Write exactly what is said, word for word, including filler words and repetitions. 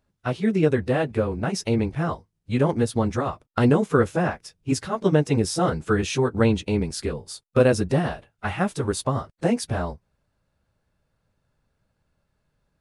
I hear the other dad go, "Nice aiming, pal. You don't miss one drop." I know for a fact, he's complimenting his son for his short-range aiming skills. But as a dad, I have to respond, "Thanks, pal."